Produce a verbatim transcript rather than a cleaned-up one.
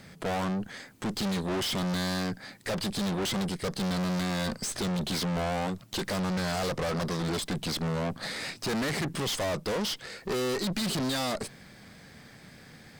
που κυνηγούσαν, κάποιοι κυνηγούσαν και κάποιοι μένανε στον οικισμό και κάνανε άλλα πράγματα δουλειές του οικισμού, και μέχρι προσφάτως ε, υπήρχε μια